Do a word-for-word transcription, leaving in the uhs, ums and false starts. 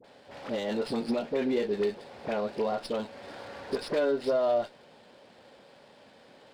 And this one's not going to be edited, kind of like the last one. Just because uh,